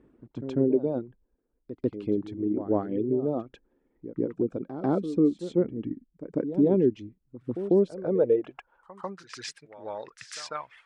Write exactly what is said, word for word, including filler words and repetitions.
To turn again, it came to me why I knew not, yet with an absolute certainty that the energy, the force emanated from the distant wall itself.